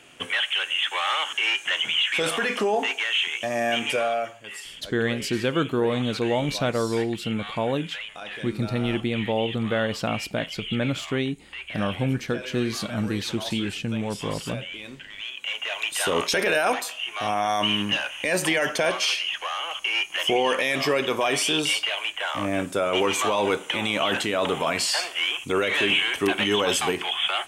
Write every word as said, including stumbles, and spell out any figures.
So it's pretty cool, and uh, experience is ever growing as alongside our roles in the college, we continue to be involved in various aspects of ministry, in our home churches and the association more broadly. So check it out, um, S D R Touch for Android devices, and uh, works well with any R T L device directly through U S B.